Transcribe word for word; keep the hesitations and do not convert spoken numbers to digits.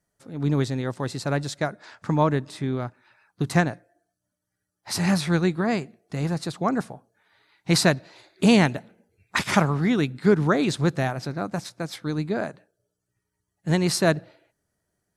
we knew he was in the Air Force. He said, I just got promoted to uh, lieutenant. I said, that's really great, Dave. That's just wonderful. He said, and I got a really good raise with that. I said, oh, that's, that's really good. And then he said,